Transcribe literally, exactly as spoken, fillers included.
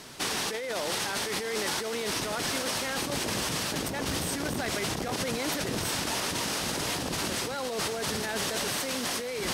bail after hearing that Joni and Shotzi was cancelled, attempted suicide by jumping into this. As well, local legend has it that the same day